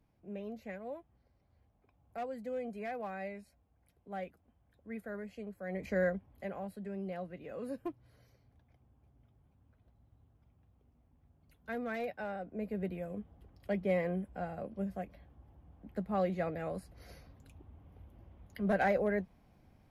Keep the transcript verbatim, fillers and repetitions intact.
main channel, I was doing D I Ys, like refurbishing furniture, and also doing nail videos. I might uh, make a video again uh, with like the polygel nails, but I ordered